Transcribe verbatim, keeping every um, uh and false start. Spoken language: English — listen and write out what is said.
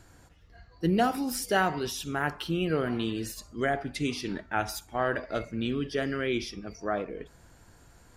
The novel established McInerney's reputation as part of a new generation of writers.